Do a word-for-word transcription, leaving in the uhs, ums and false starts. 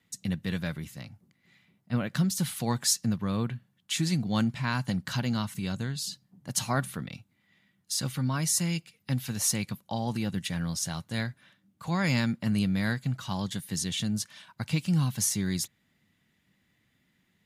in a bit of everything. And when it comes to forks in the road, choosing one path and cutting off the others, that's hard for me. So for my sake, and for the sake of all the other generalists out there, Core I M and the American College of Physicians are kicking off a series